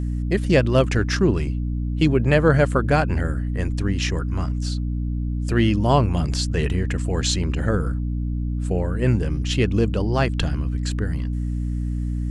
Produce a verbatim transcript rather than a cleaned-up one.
If he had loved her truly, he would never have forgotten her in three short months. Three long months they had heretofore seemed to her, for in them she had lived a lifetime of experience.